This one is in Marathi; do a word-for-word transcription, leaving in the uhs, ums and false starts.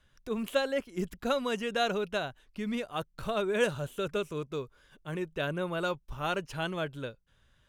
तुमचा लेख इतका मजेदार होता की मी अख्खा वेळ हसतच होतो आणि त्यानं मला फार छान वाटलं.